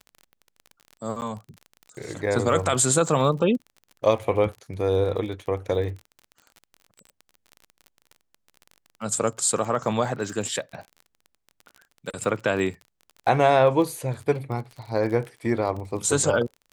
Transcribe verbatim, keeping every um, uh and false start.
اه. أنت جامد اتفرجت على والله. مسلسلات رمضان طيب؟ اه اتفرجت. انت قول لي اتفرجت على ايه؟ انا اتفرجت الصراحه رقم واحد اشغال شقه، ده اتفرجت عليه. انا بص هختلف معاك في حاجات كتير على المسلسل مسلسل ده.